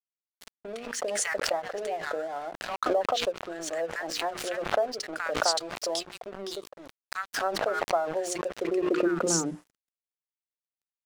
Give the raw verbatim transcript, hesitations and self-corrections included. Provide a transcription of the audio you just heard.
Next example they are lock-up between birds and has been a friend with Mister Carlstone to be with him. Answer Spargo with a significant clown.